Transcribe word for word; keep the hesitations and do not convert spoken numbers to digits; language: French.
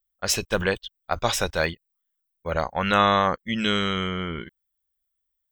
à cette tablette, à part sa taille. Voilà, on a une